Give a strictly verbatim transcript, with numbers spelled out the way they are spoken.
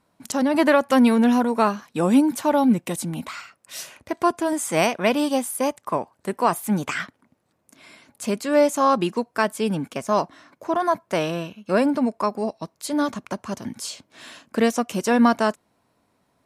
저녁에 들었더니 오늘 하루가 여행처럼 느껴집니다. 페퍼톤스의 Ready, Get, Set, Go 듣고 왔습니다. 제주에서 미국까지 님께서 코로나 때 여행도 못 가고 어찌나 답답하던지 그래서 계절마다